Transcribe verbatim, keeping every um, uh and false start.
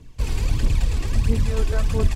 ভিডিওটা করতে